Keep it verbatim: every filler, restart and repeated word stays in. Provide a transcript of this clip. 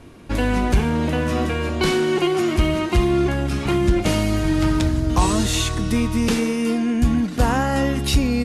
Aşk dediğin belki